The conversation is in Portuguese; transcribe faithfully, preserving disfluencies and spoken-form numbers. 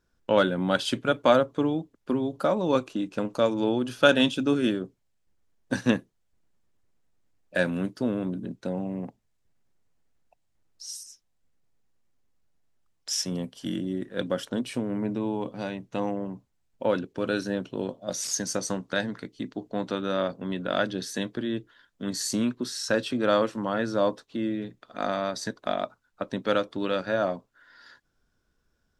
Olha, mas te prepara pro, pro calor aqui, que é um calor diferente do Rio. É muito úmido, então, s- sim, aqui é bastante úmido. Ah, então, olha, por exemplo, a sensação térmica aqui, por conta da umidade, é sempre uns cinco, sete graus mais alto que a, se- a, a temperatura real.